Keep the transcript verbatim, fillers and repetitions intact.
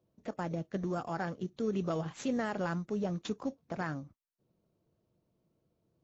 kepada kedua orang itu di bawah sinar lampu yang cukup terang.